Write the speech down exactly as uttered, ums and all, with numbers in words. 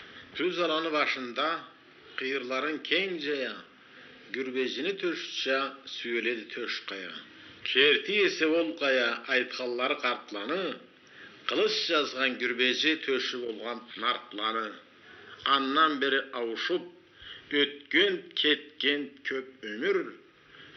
Tuz alanı başında kıyırların kenceye, gürbecini töşçe söyledi töş kaya. Kerti ese ol kaya aytkalları kartlanı, kılıç yazgan gürbeci töşü olgan nartlanı. Andan beri avuşup, ötken ketken köp ömür,